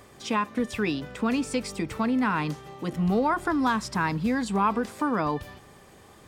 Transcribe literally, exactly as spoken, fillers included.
chapter three, twenty-six through twenty-nine. With more from last time, here's Robert Furrow.